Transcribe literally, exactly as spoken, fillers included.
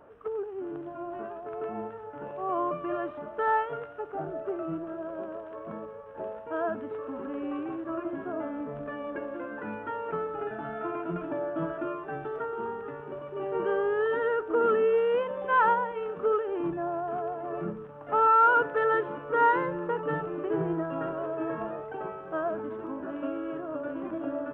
Oh, pela extensa campina a descobrir horizonte de colina em colina. Oh, pela extensa campina a descobrir horizonte.